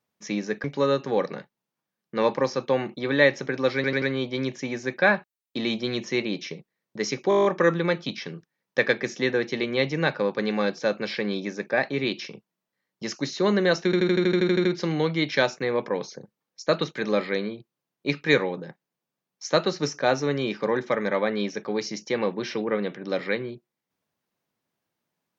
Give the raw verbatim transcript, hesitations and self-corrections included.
языка плодотворно. Но вопрос о том, является предложение единицей языка или единицей речи, до сих пор проблематичен, так как исследователи не одинаково понимают соотношение языка и речи. Дискуссионными остаются многие частные вопросы: статус предложений, их природа, статус высказываний и их роль в формировании языковой системы выше уровня предложений,